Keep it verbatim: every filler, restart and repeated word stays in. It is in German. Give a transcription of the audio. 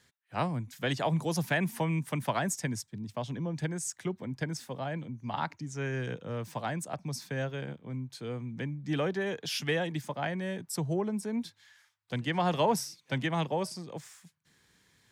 Ja, und weil ich auch ein großer Fan von, von Vereinstennis bin. Ich war schon immer im Tennisclub und Tennisverein und mag diese äh, Vereinsatmosphäre. Und ähm, wenn die Leute schwer in die Vereine zu holen sind, dann gehen wir halt raus. Dann gehen wir halt raus auf